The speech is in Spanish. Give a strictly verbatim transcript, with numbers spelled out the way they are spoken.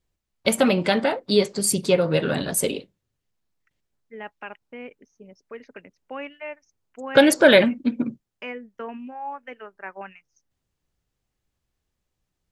Esta me encanta y esto sí quiero verlo en la serie. La parte sin spoilers o con spoilers, Con pues spoiler. Ujú. el domo de los dragones.